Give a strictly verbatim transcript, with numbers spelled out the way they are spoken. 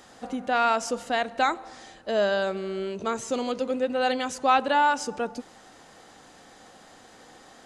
Partita sofferta, ehm, ma sono molto contenta della mia squadra, soprattutto